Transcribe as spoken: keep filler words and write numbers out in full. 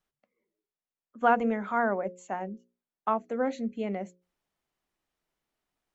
Vladimir Horowitz said, of the Russian pianist